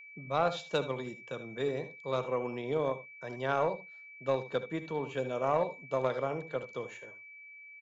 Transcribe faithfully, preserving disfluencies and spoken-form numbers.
Va establir també la reunió anyal del capítol general de la Gran Cartoixa.